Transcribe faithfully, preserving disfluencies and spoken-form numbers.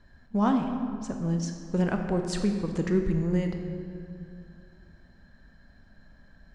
"Why?" said Liz, with an upward sweep of the drooping lid.